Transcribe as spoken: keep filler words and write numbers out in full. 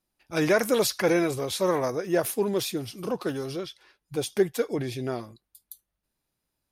Al llarg de les carenes de la serralada hi ha formacions rocalloses d'aspecte original.